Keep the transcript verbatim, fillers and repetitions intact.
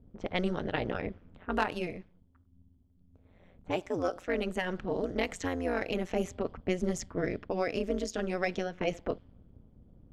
to anyone that I know. How about you? Take a look for an example next time you're in a Facebook business group, or even just on your regular Facebook